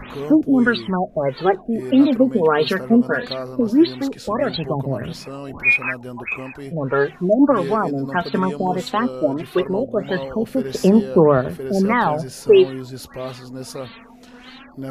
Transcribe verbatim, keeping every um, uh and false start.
Group member smartboards let you individualize your campers to use sweet water together. Number number one in customer satisfaction with mattresses purchased in store. And now, please.